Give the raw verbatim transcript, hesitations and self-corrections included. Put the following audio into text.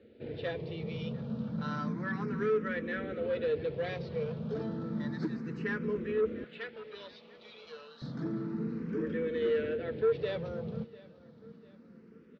Chap T V. Uh, we're on the road right now on the way to Nebraska, and this is the Chapmobile, Chapmobile Studios. We're doing a, uh, our first ever